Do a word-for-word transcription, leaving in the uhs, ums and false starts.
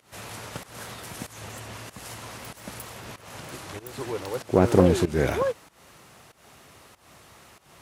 Cuatro meses de edad.